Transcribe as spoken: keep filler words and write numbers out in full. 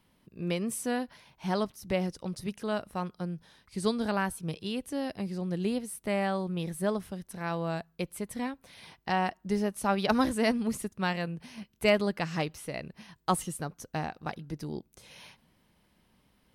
mensen helpt bij het ontwikkelen van een gezonde relatie met eten, een gezonde levensstijl, meer zelfvertrouwen, et cetera. Uh, dus het zou jammer zijn moest het maar een tijdelijke hype zijn, als je snapt uh, wat ik bedoel.